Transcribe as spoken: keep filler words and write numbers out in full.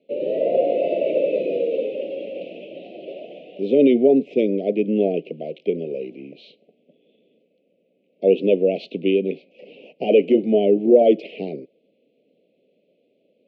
There's only one thing I didn't like about Dinner Ladies. I was never asked to be in it. I had to give my right hand.